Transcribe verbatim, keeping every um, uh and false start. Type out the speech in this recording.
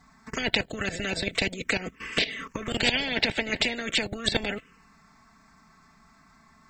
hata kura zinazohitajika. Wabunge hao watafanya tena uchaguzi wa